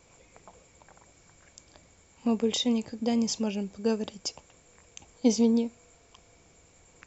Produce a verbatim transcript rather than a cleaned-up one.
мы больше никогда не сможем поговорить извини